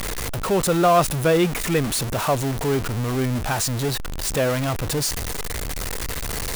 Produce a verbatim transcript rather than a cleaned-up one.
I caught a last vague glimpse of the huddled group of maroon passengers staring up at us.